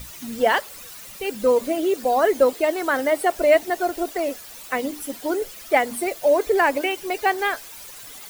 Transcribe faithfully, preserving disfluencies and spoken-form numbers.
यात ते दोघेही बॉल डोक्याने मारण्याचा प्रयत्न करत होते आणि चुकून त्यांचे ओठ लागले एकमेकांना.